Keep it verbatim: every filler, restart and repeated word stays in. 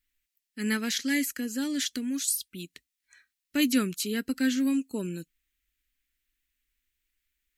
Она вошла и сказала, что муж спит. «Пойдемте, я покажу вам комнату».